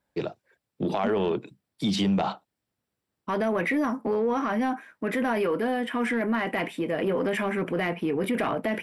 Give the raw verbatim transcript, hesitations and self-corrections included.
了，五花肉一斤吧。好的，我知道，我我好像我知道有的超市卖带皮的，有的超市不带皮，我去找带皮